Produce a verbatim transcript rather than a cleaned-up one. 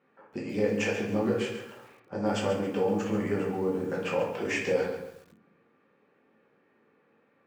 that you get chicken nuggets, and that's why McDonald's came out years ago and, and sort of pushed the